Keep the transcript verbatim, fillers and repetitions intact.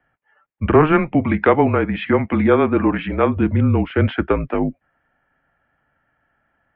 Rosen publicava una edició ampliada de l'original de mil nou-cents setanta-u.